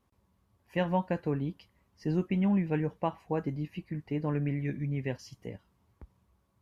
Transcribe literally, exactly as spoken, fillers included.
Fervent catholique, ses opinions lui valurent parfois des difficultés dans le milieu universitaire.